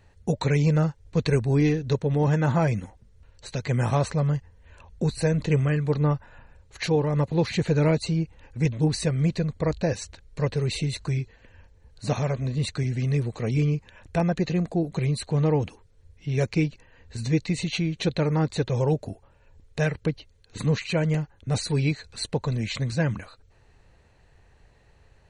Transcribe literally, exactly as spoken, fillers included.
Україна потребує допомоги негайно. З такими гаслами у центрі Мельбурна вчора на площі Федерації відбувся мітинг-протест проти російської загарбницької війни в Україні та на підтримку українського народу, який з дві тисячі чотирнадцятого року терпить знущання на своїх споконвічних землях.